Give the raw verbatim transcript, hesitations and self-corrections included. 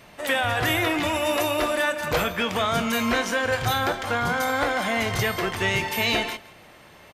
प्यारी मूरत भगवान नजर आता है जब देखें।